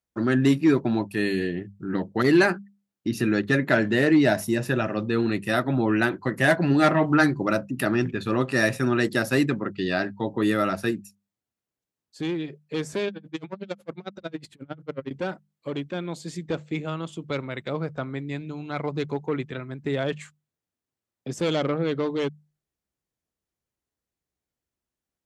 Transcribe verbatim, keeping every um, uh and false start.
forma el líquido como que lo cuela y se lo echa al caldero y así hace el arroz de una y queda como blanco, queda como un arroz blanco prácticamente, solo que a ese no le echa aceite porque ya el coco lleva el aceite. Sí, ese, digamos, es la forma tradicional, pero ahorita, ahorita no sé si te has fijado en los supermercados que están vendiendo un arroz de coco literalmente ya hecho. Ese es el arroz de coco que